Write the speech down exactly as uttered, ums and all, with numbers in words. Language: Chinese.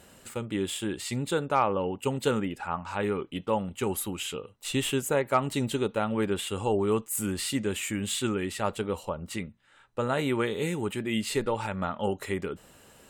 分别是行政大楼、中正礼堂，还有一栋旧宿舍。其实在刚进这个单位的时候，我有仔细的巡视了一下这个环境，本来以为诶我觉得一切都还蛮 OK 的，